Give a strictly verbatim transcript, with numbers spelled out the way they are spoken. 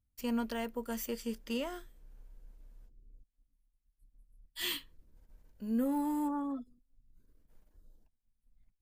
Si en otra época sí existía. No.